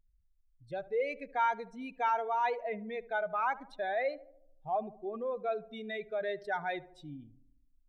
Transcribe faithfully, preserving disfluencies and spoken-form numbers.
जतेक कागजी कार्रवाई एहिमे करबाक छै, हम कोनो गलती नहि करय चाहैत छी।